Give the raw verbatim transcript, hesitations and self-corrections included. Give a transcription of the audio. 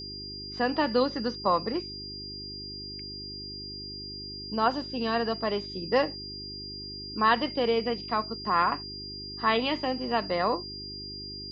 Santa Dulce dos Pobres, Nossa Senhora do Aparecida, Madre Teresa de Calcutá, Rainha Santa Isabel,